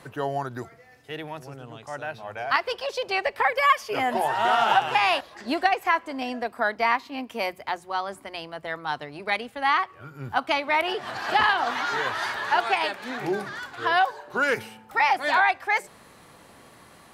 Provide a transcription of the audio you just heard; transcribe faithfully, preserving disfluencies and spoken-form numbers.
What y'all want to do? Katie wants us to do like Kardashian. I think you should do the Kardashians. Uh, okay, you guys have to name the Kardashian kids as well as the name of their mother. You ready for that? Mm-mm. Okay, ready? Go. Yes. Okay. Who? Who? Chris. Chris. Chris. All right, Chris.